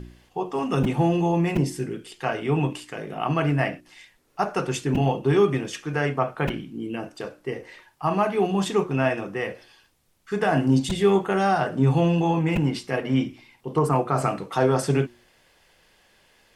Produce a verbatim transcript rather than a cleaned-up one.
ほとんど日本語を目にする機会、読む機会があんまりない。あったとしても土曜日の宿題ばっかりになっちゃって、あまり面白くないので、普段日常から日本語を目にしたり、お父さんお母さんと会話する